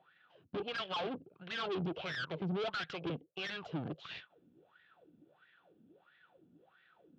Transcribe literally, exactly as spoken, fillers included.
But you know what? We don't need to care because we're about to get in touch